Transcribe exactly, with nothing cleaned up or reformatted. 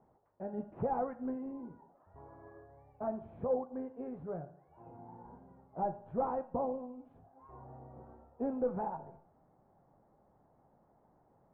And he carried me and showed me Israel as dry bones in the valley.